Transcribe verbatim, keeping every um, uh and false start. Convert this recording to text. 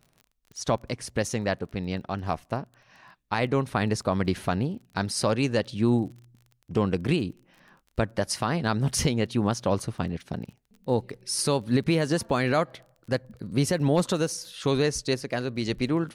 stop expressing that opinion on Hafta. I don't find his comedy funny. I'm sorry that you don't agree, but that's fine. I'm not saying that you must also find it funny. Okay, so Lippy has just pointed out that we said most of the showbiz states are cancelled, B J P ruled.